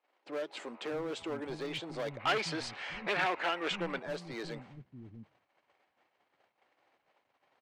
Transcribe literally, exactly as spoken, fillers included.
threats from terrorist organizations like ISIS, and how Congresswoman Esty is in